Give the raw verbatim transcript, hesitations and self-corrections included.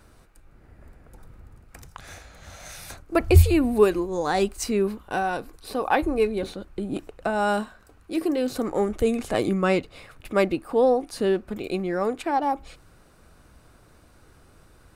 But if you would like to, uh, so I can give you, uh, you can do some own things that you might, which might be cool to put in your own chat app.